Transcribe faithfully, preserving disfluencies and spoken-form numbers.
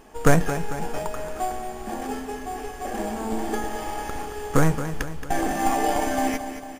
Press. Press. Press. Press.